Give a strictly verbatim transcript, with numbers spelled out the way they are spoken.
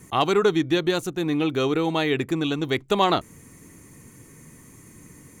അവരുടെ വിദ്യാഭ്യാസത്തെ നിങ്ങൾ ഗൗരവമായി എടുക്കുന്നില്ലെന്ന് വ്യക്തമാണ്.